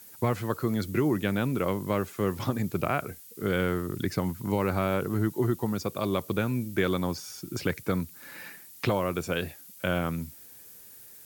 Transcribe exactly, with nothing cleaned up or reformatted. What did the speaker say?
Varför var kungens bror Gyanendra? Varför var han inte där? Eh, liksom, var det här, hur, och hur kommer det sig att alla på den delen av släkten klarade sig? Eh,